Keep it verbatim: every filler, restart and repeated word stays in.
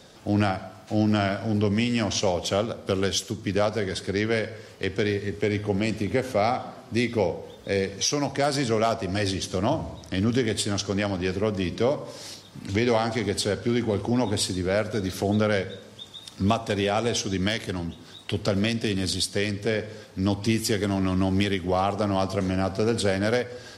una, una, un dominio social per le stupidate che scrive e per i, per i commenti che fa. Dico, eh, sono casi isolati ma esistono, è inutile che ci nascondiamo dietro al dito. Vedo anche che c'è più di qualcuno che si diverte a diffondere materiale su di me che non totalmente inesistente, notizie che non, non, non mi riguardano, altre menate del genere.